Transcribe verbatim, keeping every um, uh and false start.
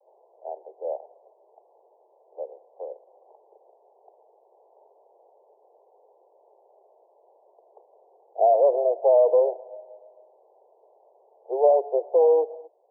and again. Let us pray. Our Heavenly Father, who art the source